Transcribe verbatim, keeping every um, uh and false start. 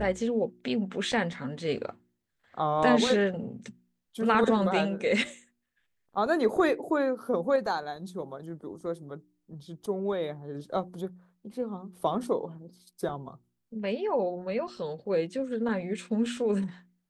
赛，其实我并不擅长这个，啊，但是拉壮丁给啊，那你会会很会打篮球吗？就比如说什么，你是中卫还是啊？不是，你是好像防守还是这样吗？没有没有很会，就是滥竽充数的。